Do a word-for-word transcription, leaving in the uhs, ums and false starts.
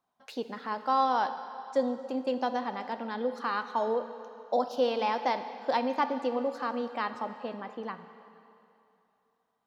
ผิดนะคะ ก็ จึง จริง ๆ ตอนสถานการณ์ตรงนั้น ลูกค้าเขาโอเคแล้ว แต่คือไอ้ไม่ทราบจริง ๆ ว่า ลูกค้ามีการ คอมเพลน มาทีหลัง